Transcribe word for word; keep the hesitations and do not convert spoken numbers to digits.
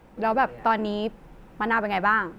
แล้วแบบตอนนี้มะนาวเป็นไงบ้าง